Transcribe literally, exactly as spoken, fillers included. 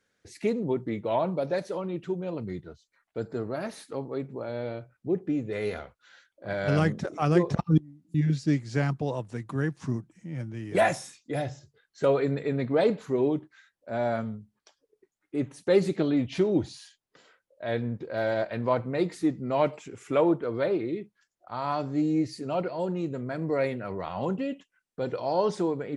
Skin would be gone, but that's only two millimeters. But the rest of it uh, would be there. Um, I like to, I like so, to use the example of the grapefruit in the. Uh... Yes, yes. So in in the grapefruit, um, it's basically juice, and uh, and what makes it not float away are these, not only the membrane around it, but also